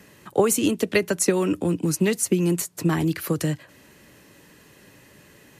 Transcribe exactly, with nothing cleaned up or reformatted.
unsere Interpretation und muss nicht zwingend die Meinung von der